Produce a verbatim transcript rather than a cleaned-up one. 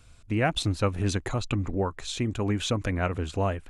The absence of his accustomed work seemed to leave something out of his life.